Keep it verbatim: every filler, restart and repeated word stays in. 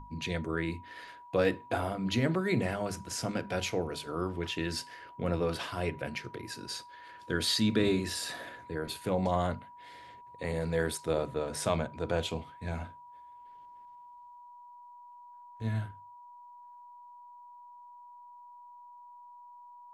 Jamboree. But um, Jamboree now is at the Summit Betchel Reserve, which is one of those high adventure bases. There's Sea Base, there's Philmont, and there's the the Summit, the Betchel. Yeah, yeah.